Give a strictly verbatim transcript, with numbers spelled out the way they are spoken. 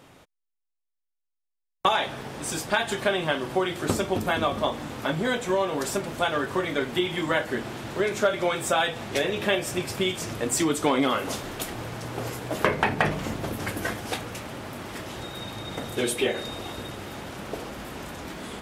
Hi, this is Patrick Cunningham reporting for Simple Plan dot com. I'm here in Toronto where Simple Plan are recording their debut record. We're going to try to go inside, get any kind of sneak peeks, and see what's going on. There's Pierre.